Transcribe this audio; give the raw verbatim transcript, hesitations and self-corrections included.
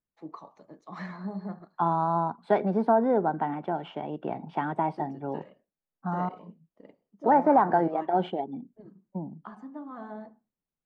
出口的那种。哦，所以你是说日文本来就有学一点，想要再深入？对对、哦、对, 对，我也是两个语言都学呢。嗯嗯啊，真的吗？